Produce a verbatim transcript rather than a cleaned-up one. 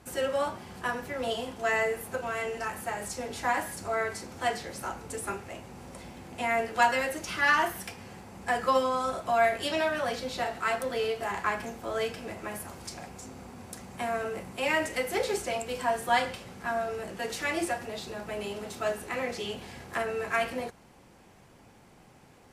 Suitable um, for me was the one that says to entrust or to pledge yourself to something. And whether it's a task, a goal, or even a relationship, I believe that I can fully commit myself to it. Um, and it's interesting because, like um, the Chinese definition of my name, which was energy, um, I can